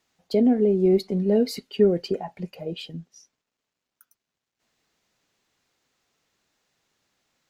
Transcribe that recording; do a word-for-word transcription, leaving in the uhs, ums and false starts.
Generally used in low security applications.